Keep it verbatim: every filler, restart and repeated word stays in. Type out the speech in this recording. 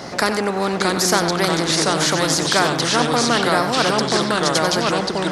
kandi n'ubundi usanzwe urengeje ubushobozi bwabyo. Jean Paul Maniraho aratubwira ikibazo